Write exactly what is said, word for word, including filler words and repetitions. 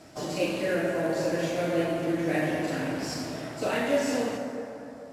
take care of folks that are struggling through tragic times. So I'm just so